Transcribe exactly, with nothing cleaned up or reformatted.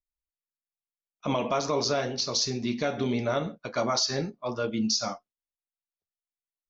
Amb el pas dels anys, el sindicat dominant acabà sent el de Vinçà.